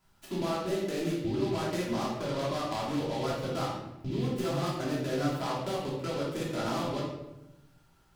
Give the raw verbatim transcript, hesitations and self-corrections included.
સુમારને તેની ભૂલો માટે માફ કરવામાં આવ્યો હોવા છતાં નૂરજહાં અને તેના સાવતા પુત્ર વચ્ચે તણાવ